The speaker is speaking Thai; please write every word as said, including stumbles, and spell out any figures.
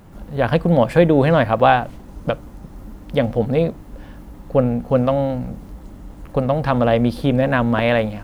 อยากให้คุณหมอช่วยดูให้หน่อยครับว่าแบบอย่างผมนี่ควรควรต้องควรต้องทำอะไรมีครีมแนะนำไหมอะไรเงี้ย